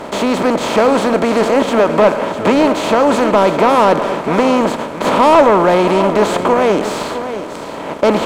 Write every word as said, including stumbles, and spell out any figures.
She's been chosen to be this instrument, but being chosen by God means tolerating disgrace. And